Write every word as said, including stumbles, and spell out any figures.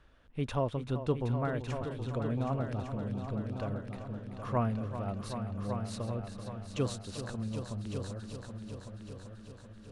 He thought of the double marriage that was going on at that moment in Derek, crime advancing on one side, justice coming up on the other.